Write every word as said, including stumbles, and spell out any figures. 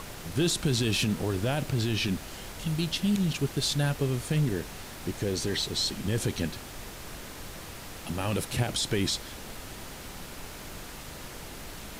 this position or that position can be changed with the snap of a finger, because there's a significant amount of cap space